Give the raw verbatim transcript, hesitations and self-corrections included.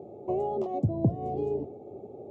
He'll make a way.